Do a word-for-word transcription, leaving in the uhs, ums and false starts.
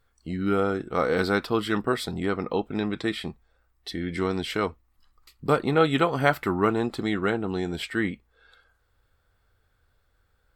you, uh, as I told you in person, you have an open invitation to join the show. But, you know, you don't have to run into me randomly in the street.